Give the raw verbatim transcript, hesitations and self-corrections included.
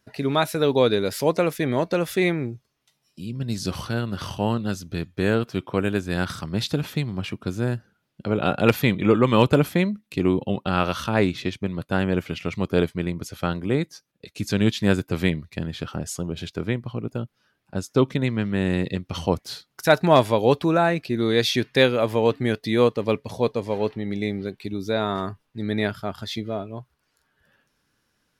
כאילו מה הסדר גודל? עשרות אלפים, מאות אלפים? אם אני זוכר נכון, אז בברט וכל אלה זה היה חמשת אלפים או משהו כזה, אבל אלפים, לא, לא מאות אלפים, כאילו הערכה היא שיש בין מאתיים אלף ל-שלוש מאות אלף מילים בשפה האנגלית, קיצוניות שנייה זה תווים, כן, יש לך עשרים ושש תווים פחות או יותר, אז טוקנים הם, הם פחות. קצת כמו עברות אולי, כאילו יש יותר עברות מאותיות, אבל פחות עברות ממילים, זה, כאילו זה, אני מניח, החשיבה, לא?